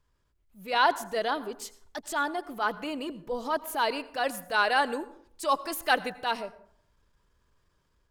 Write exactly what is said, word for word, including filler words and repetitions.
ਵਿਆਜ ਦਰਾਂ ਵਿੱਚ ਅਚਾਨਕ ਵਾਧੇ ਨੇ ਬਹੁਤ ਸਾਰੇ ਕਰਜ਼ਦਾਰਾਂ ਨੂੰ ਚੌਕਸ ਕਰ ਦਿੱਤਾ ਹੈ।